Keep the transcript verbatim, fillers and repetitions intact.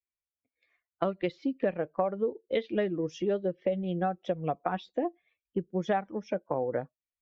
El que sí que recordo és la il·lusió de fer ninots amb la pasta i posar-los a coure.